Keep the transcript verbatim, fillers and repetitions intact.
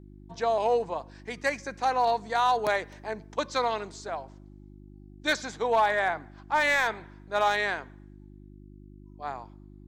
Jehovah. He takes the title of Yahweh and puts it on himself. This is who I am. I am that I am. Wow.